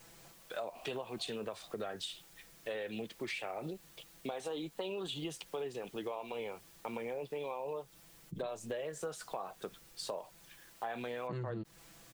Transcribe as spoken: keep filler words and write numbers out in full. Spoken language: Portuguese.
pela rotina da faculdade, é muito puxado. Mas aí tem os dias que, por exemplo, igual amanhã. Amanhã eu tenho aula das dez às quatro só. Aí amanhã eu acordo